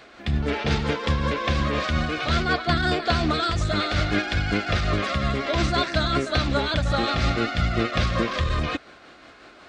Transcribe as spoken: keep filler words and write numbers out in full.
Bana tant almazsan, uzaklaşsam varsa